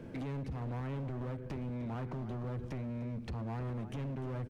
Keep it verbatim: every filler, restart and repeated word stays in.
Again, Tom Ryan directing, Michael directing, Tom Ryan again directing.